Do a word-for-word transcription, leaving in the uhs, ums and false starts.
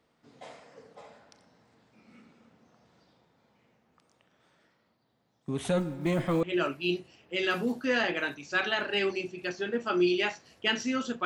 En la búsqueda de garantizar la reunificación de familias que han sido separadas